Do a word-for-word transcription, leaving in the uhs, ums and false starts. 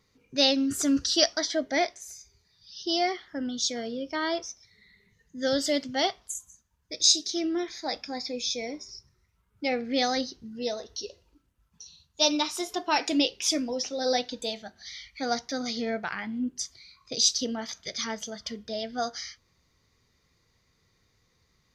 Then some cute little bits here. Let me show you guys. Those are the bits that she came with, like little shoes. They're really, really cute. Then this is the part that makes her mostly like a devil. Her little hairband that she came with that has little devil.